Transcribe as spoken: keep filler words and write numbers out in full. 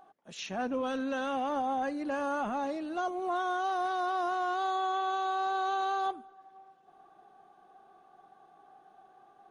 أشهد أن لا إله إلا الله